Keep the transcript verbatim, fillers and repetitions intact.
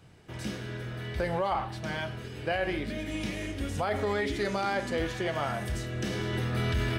Thing rocks, man. That easy. Micro H D M I to H D M I.